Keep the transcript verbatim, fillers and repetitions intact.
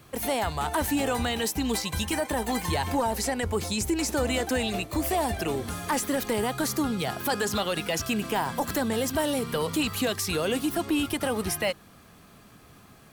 Θέαμα αφιερωμένο στη μουσική και τα τραγούδια που άφησαν εποχή στην ιστορία του ελληνικού θεάτρου. Αστραφτερά κοστούμια, φαντασμαγορικά σκηνικά, οκταμέλες μπαλέτο και οι πιο αξιόλογοι ηθοποιοί και τραγουδιστές.